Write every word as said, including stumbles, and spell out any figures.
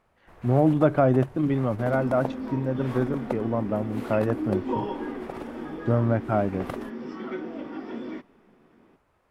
Ne oldu da kaydettim bilmiyorum. Herhalde açıp dinledim, dedim ki ulan ben bunu kaydetmemişim. Dön ve kaydet.